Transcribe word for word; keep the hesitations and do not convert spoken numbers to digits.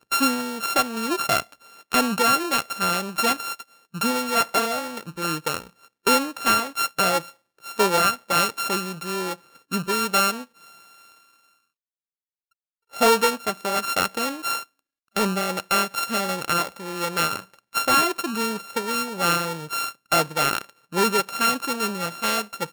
to some music. And during that time, just do your own breathing. In count of four, right? So you do, you breathe in, holding for four seconds, and then exhaling out through your mouth. Try to do three rounds of that, where you're counting in your head to